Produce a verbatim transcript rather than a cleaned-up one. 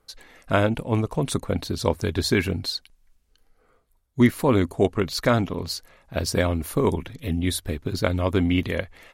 and on the consequences of their decisions. We follow corporate scandals as they unfold in newspapers and other media